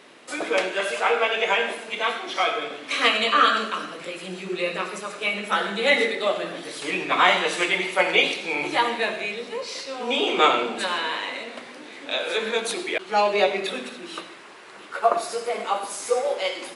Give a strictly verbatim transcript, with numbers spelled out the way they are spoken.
Büchern, dass ich all meine geheimsten Gedanken schreibe. Keine Ahnung, aber Gräfin Julia darf es auf keinen Fall in die Hände bekommen. Das will, nein, das würde mich vernichten. Ja, wer will das schon? Niemand. Nein. Äh, hör zu, Bea. Ich glaube, er betrügt mich. Wie kommst du denn auf so etwas?